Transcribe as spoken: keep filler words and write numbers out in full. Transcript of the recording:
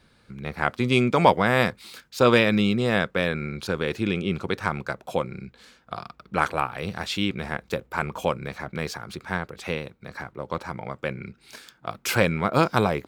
นะครับจริงๆต้องบอกว่าเซอร์เวย์อันนี้เนี่ยเป็นเซอร์เวย์ที่ LinkedIn เขาไปทำกับคนหลากหลายอาชีพนะฮะ เจ็ดพัน คนนะครับในสามสิบห้าประเทศนะครับเราก็ทำออกมาเป็นเทรนด์ว่าเอออะไร